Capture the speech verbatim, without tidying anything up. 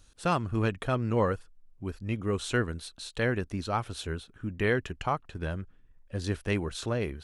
Some who had come north with Negro servants stared at these officers who dared to talk to them as if they were slaves.